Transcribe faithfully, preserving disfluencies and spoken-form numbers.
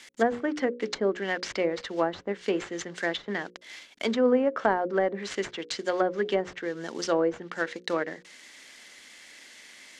Leslie took the children upstairs to wash their faces and freshen up, and Julia Cloud led her sister to the lovely guest room that was always in perfect order.